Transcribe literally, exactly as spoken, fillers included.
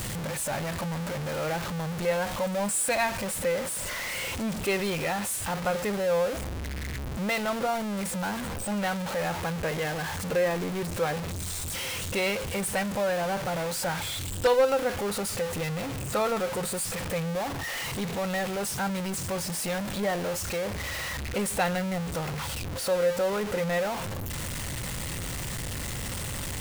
empresaria, como emprendedora, como empleada, como sea que estés, y que digas, a partir de hoy, me nombro a mí misma una mujer apantallada, real y virtual, que está empoderada para usar todos los recursos que tiene, todos los recursos que tengo, y ponerlos a mi disposición y a los que están en mi entorno. Sobre todo y primero,